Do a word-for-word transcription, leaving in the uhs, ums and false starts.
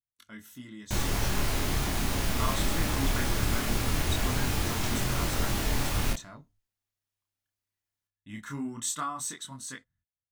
Ophelia last vehicles making available at Hotel. You called star six one six.